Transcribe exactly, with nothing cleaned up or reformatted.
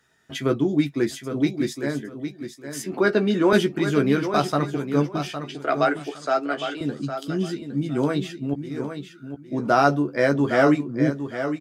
do Weekly, do Weekly Standard, cinquenta milhões de prisioneiros passaram por campos de trabalho forçado na China e quinze milhões morreram. O dado é do Harry